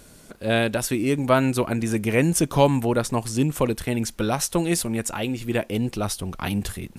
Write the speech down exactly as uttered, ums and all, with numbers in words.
äh, dass wir irgendwann so an diese Grenze kommen, wo das noch sinnvolle Trainingsbelastung ist und jetzt eigentlich wieder Entlastung eintreten